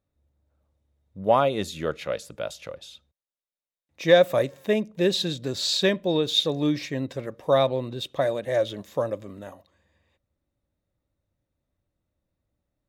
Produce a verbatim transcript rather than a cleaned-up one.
Why is your choice the best choice? Jeff, I think this is the simplest solution to the problem this pilot has in front of him now.